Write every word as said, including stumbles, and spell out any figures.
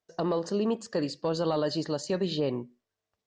amb els límits que disposa la legislació vigent.